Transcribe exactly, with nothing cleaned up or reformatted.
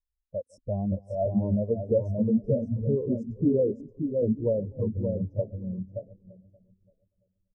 That span of five more never guessed and guessed until it was too late, too late, blood, for blood, touching and touching.